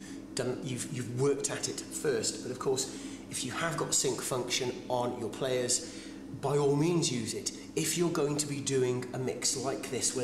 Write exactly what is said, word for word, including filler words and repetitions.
done, you've, you've worked at it first. But of course, if you have got sync function on your players, by all means use it. If you're going to be doing a mix like this, where